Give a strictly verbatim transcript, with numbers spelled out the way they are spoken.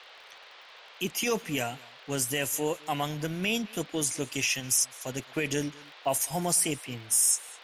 Ethiopia was therefore among the main proposed locations for the cradle of Homo sapiens.